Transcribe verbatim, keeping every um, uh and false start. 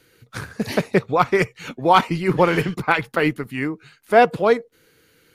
why, why you want an Impact pay-per-view? Fair point.